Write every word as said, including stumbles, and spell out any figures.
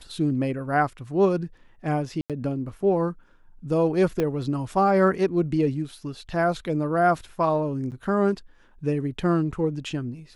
soon made a raft of wood, as he had done before, though if there was no fire, it would be a useless task, and the raft following the current, they returned toward the Chimneys.